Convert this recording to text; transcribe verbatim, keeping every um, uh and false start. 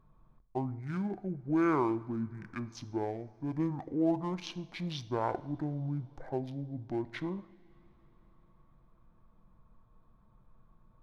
Are you aware, Lady Isabel, that an order such as that would only puzzle the butcher?